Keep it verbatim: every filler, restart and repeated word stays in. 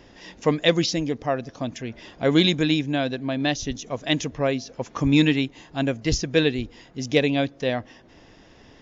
from every single part of the country. I really believe now that my message of enterprise, of community and of disability is getting out there.